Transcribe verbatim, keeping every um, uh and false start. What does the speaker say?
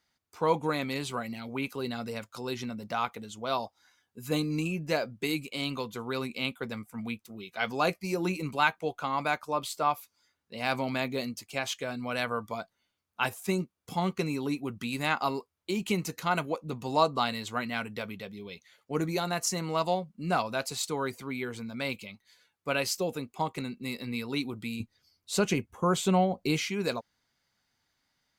program is right now, weekly. Now they have Collision on the docket as well. They need that big angle to really anchor them from week to week. I've liked the Elite and Blackpool Combat Club stuff. They have Omega and Takeshita and whatever, but I think Punk and the Elite would be that, uh, akin to kind of what the Bloodline is right now to W W E. Would it be on that same level? No, that's a story three years in the making. But I still think Punk and the, and the Elite would be such a personal issue that